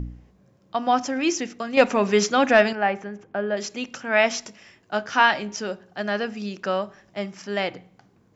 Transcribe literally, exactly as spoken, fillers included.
A motorist with only a provisional driving licence allegedly crashed a car into another vehicle and fled